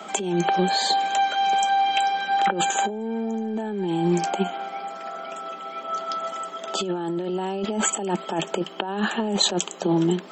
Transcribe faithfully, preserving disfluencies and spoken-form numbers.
tiempos profundamente, llevando el aire hasta la parte baja de su abdomen.